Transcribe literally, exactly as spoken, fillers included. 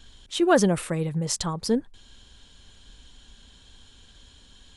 She wasn't afraid of Miss Thompson.